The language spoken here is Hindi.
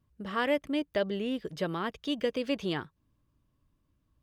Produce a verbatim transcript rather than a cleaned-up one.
भारत में तब्लीग़ जमात की गतिविधियाँ